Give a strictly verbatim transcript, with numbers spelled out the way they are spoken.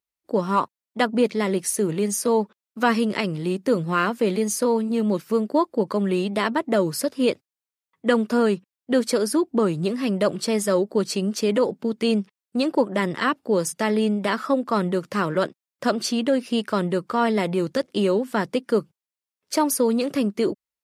của họ, đặc biệt là lịch sử Liên Xô, và hình ảnh lý tưởng hóa về Liên Xô như một vương quốc của công lý đã bắt đầu xuất hiện. Đồng thời, được trợ giúp bởi những hành động che giấu của chính chế độ Putin, những cuộc đàn áp của Stalin đã không còn được thảo luận, thậm chí đôi khi còn được coi là điều tất yếu và tích cực. Trong số những thành tựu